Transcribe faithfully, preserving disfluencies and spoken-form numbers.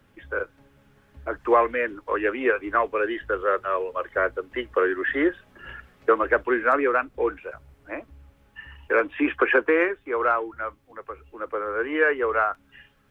Actualment, o hi havia dinou paradistes en el mercat antic, per dir-ho així, i al mercat provisional hi haurà onze. Eh? Hi haurà sis peixaters, hi haurà una, una, una panaderia, hi haurà